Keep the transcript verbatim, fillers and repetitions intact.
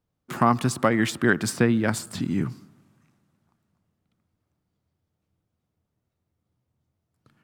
Prompt us by your Spirit to say yes to you.